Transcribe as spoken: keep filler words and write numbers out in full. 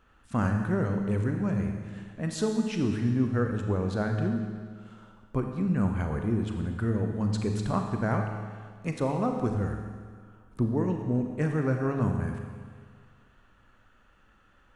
Fine girl every way, and so would you if you knew her as well as I do. But you know how it is when a girl once gets talked about, it's all up with her. The world won't ever let her alone ever.